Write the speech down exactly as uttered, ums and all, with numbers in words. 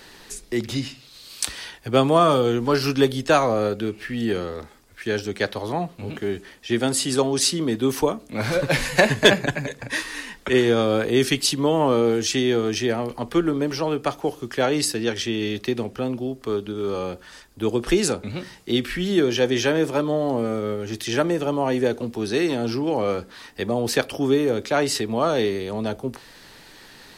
Et Guy? Eh ben moi, euh, moi je joue de la guitare euh, depuis euh, depuis l'âge de quatorze ans. Mmh. Donc euh, j'ai vingt-six ans aussi, mais deux fois. et, euh, et effectivement, euh, j'ai euh, j'ai un, un peu le même genre de parcours que Clarisse, c'est-à-dire que j'ai été dans plein de groupes de euh, de reprises. Mmh. Et puis euh, j'avais jamais vraiment, euh, j'étais jamais vraiment arrivé à composer. Et un jour, euh, eh ben on s'est retrouvés, euh, Clarisse et moi, et on a composé.